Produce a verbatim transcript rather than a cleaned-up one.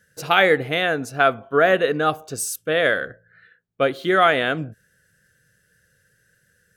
Hired hands have bread enough to spare, but here I am